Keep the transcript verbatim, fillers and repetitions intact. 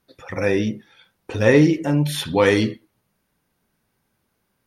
Pray, play and sway.